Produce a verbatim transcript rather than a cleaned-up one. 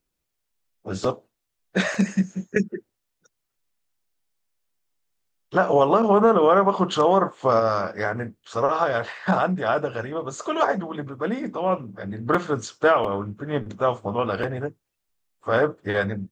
بالضبط. لأ والله هو أنا لو أنا باخد shower فيعني بصراحة يعني عندي عادة غريبة، بس كل واحد واللي بيبقى ليه طبعًا يعني الpreference بتاعه أو الopinion بتاعه في موضوع الأغاني ده، فاهم؟ يعني